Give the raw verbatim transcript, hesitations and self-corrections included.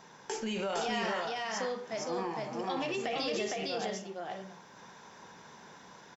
liver. Yeah, liver. yeah. So, so, oh. Or maybe fatty, maybe just, fatty liver. just liver. I don't know.